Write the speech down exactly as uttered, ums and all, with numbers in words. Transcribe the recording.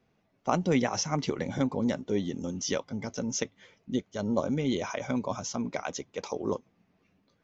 反對廿三條令香港人對言論自由更加珍惜，亦引來咩嘢係香港核心價值嘅討論